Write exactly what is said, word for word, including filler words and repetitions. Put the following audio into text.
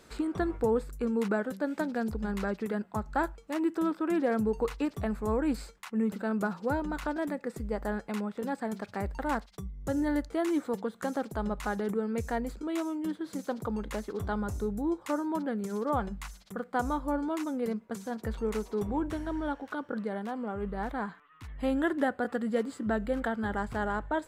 Huffington Post, ilmu baru tentang gantungan baju dan otak yang ditelusuri dalam buku Eat and Flourish menunjukkan bahwa makanan dan kesejahteraan emosional saling terkait erat. Penelitian difokuskan terutama pada dua mekanisme yang menyusun sistem komunikasi utama tubuh, hormon dan neuron. Pertama, hormon mengirim pesan ke seluruh tubuh dengan melakukan perjalanan melalui darah. Hanger dapat terjadi sebagian karena rasa lapar